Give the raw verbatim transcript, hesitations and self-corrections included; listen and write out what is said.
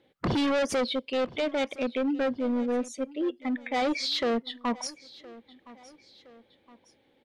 He was educated at Edinburgh University and Christ Church, Oxford.